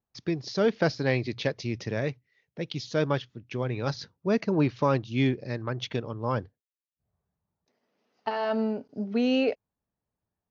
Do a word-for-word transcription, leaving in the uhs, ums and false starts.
It's been so fascinating to chat to you today. Thank you so much for joining us. Where can we find you and Munchkin online? Um, we